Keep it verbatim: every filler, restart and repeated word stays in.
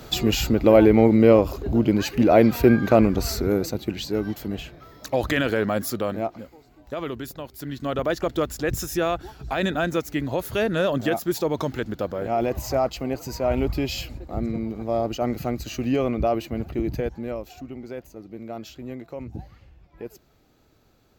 Ich mich mittlerweile immer mehr gut in das Spiel einfinden kann und das äh, ist natürlich sehr gut für mich. Auch generell meinst du dann? Ja. Ja, weil du bist noch ziemlich neu dabei. Ich glaube, du hattest letztes Jahr einen Einsatz gegen Hoffre, ne? Und jetzt ja. bist du aber komplett mit dabei. Ja, letztes Jahr hatte ich mein letztes Jahr in Lüttich. Ähm, habe ich angefangen zu studieren und da habe ich meine Prioritäten mehr aufs Studium gesetzt. Also bin gar nicht trainieren gekommen. Jetzt